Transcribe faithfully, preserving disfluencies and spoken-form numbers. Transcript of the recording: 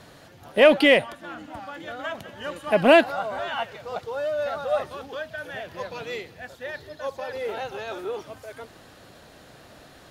É o quê? É branco? É seco.